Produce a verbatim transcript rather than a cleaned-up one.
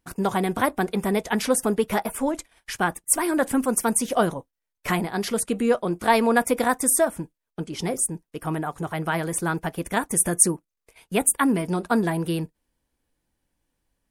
noch einen Breitband-Internetanschluss von B K F holt, spart zweihundertfünfundzwanzig Euro. Keine Anschlussgebühr und drei Monate gratis surfen. Und die Schnellsten bekommen auch noch ein Wireless-LAN-Paket gratis dazu. Jetzt anmelden und online gehen.